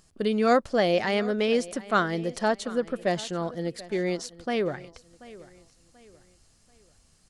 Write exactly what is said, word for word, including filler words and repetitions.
But in your play, I am amazed to find the touch of the professional and experienced playwright.